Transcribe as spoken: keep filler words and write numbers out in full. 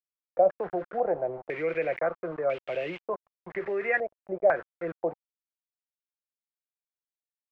casos ocurren al interior de la cárcel de Valparaíso y que podrían explicar el por